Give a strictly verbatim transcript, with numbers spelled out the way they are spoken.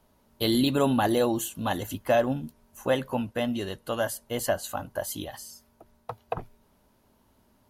El libro Malleus Maleficarum fue el compendio de todas esas fantasías.